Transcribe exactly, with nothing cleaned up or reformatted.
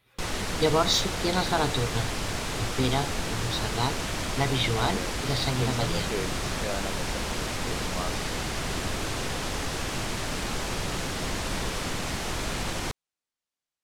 Llavors sortien els de la torre: el Pere, la Montserrat, l'avi Joan i la senyora Maria. Que queden aquestes normals.